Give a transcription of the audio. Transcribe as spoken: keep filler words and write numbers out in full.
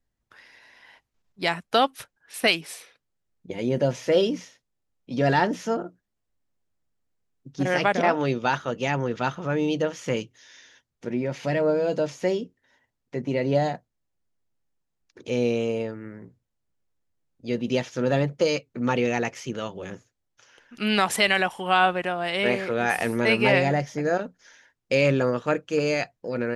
Ya, top seis. Ya, yo top seis y yo lanzo. Me Quizás queda preparo. muy bajo, queda muy bajo para mí mi top seis. Pero yo fuera hueveo top seis te tiraría. em, yo diría absolutamente Mario Galaxy dos, weón. No sé, no lo he jugado, pero Voy a eh, jugar, hermano, sé Mario que... Galaxy dos es lo mejor que. Bueno,